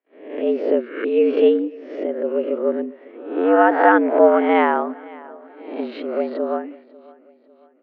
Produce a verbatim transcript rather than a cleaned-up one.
Piece of beauty, said the wicked woman. You are done for now. And she went away.